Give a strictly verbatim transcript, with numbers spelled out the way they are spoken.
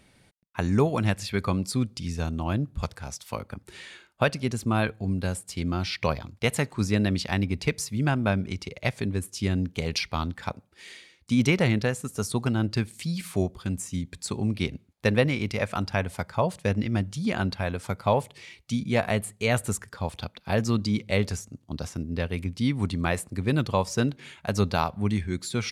Hallo und herzlich willkommen zu dieser neuen Podcast-Folge. Heute geht es mal um das Thema Steuern. Derzeit kursieren nämlich einige Tipps, wie man beim E T F-Investieren Geld sparen kann. Die Idee dahinter ist es, das sogenannte FIFO-Prinzip zu umgehen. Denn wenn ihr E T F-Anteile verkauft, werden immer die Anteile verkauft, die ihr als erstes gekauft habt, also die ältesten. Und das sind in der Regel die, wo die meisten Gewinne drauf sind, also da, wo die höchste